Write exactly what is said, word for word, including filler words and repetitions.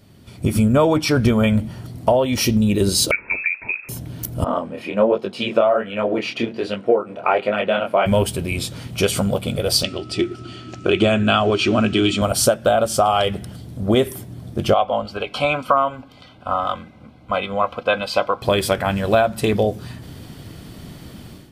If you know what you're doing, all you should need is um, if you know what the teeth are and you know which tooth is important, I can identify most of these just from looking at a single tooth. But again, now what you want to do is you want to set that aside with the jaw bones that it came from. Um, might even want to put that in a separate place, like on your lab table.